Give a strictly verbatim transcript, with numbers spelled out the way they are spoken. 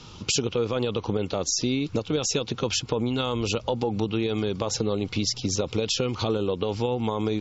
przygotowywania dokumentacji. Natomiast ja tylko przypominam, że obok budujemy basen olimpijski z zapleczem, halę lodową, mamy